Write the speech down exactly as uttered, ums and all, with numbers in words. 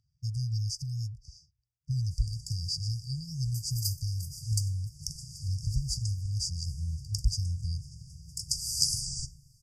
I did when I started doing the podcast. I, I wanted to make sure that the, the, the professional voices that were represented by